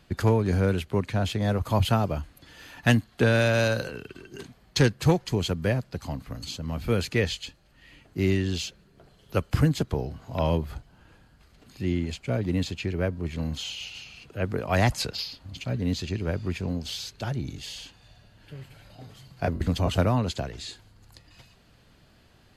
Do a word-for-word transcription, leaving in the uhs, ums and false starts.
The call you heard is broadcasting out of Coffs Harbour. And uh, to talk to us about the conference, and my first guest is the principal of the Australian Institute of Aboriginal, Abri- I A T S S, Australian Institute of Aboriginal Studies, Aboriginal Torres Strait Islander Studies.